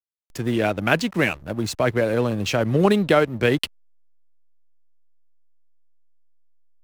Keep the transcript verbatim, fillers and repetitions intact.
to the uh, the magic round that we spoke about earlier in the show. Morning, Goat and Beak.